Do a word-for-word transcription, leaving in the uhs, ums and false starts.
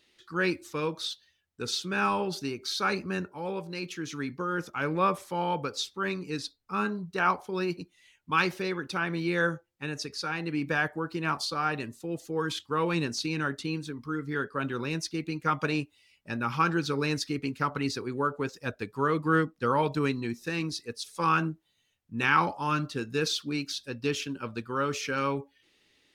great, folks. The smells, the excitement, all of nature's rebirth. I love fall, but spring is undoubtedly my favorite time of year, and it's exciting to be back working outside in full force, growing and seeing our teams improve here at Grunder Landscaping Company and the hundreds of landscaping companies that we work with at the Grow Group. They're all doing new things. It's fun. Now on to this week's edition of the Grow Show.